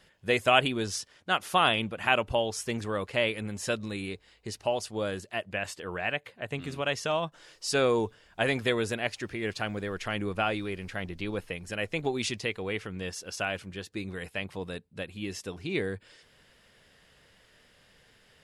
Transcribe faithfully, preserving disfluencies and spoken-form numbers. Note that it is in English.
They thought he was not fine, but had a pulse, things were okay, and then suddenly his pulse was at best erratic, I think mm. is what I saw. So I think there was an extra period of time where they were trying to evaluate and trying to deal with things. And I think what we should take away from this, aside from just being very thankful that, that he is still here,